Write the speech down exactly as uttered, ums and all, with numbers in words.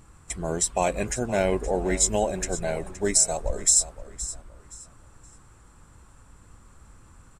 Customers by internode or regional internode resellers.